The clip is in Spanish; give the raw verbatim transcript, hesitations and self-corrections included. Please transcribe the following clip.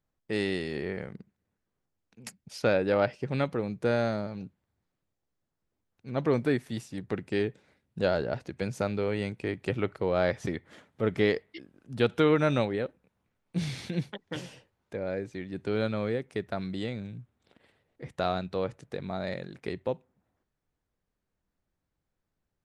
Eh, o sea, ya va, es que es una pregunta, una pregunta difícil porque ya, ya estoy pensando bien qué, qué es lo que voy a decir. Porque yo tuve una novia, te voy a decir, yo tuve una novia que también estaba en todo este tema del K-pop.